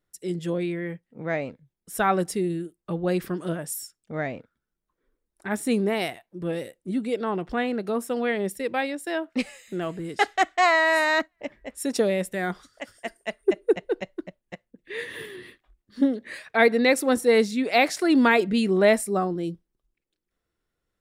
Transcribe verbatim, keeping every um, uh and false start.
enjoy your right solitude away from us. Right. I seen that, but you getting on a plane to go somewhere and sit by yourself? No, bitch. Sit your ass down. All right, the next one says, you actually might be less lonely.